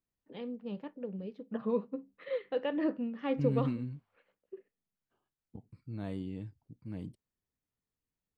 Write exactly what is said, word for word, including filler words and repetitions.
Em ngày cắt được mấy chục đầu. Cắt được hai chục không? Ừm, một ngày một ngày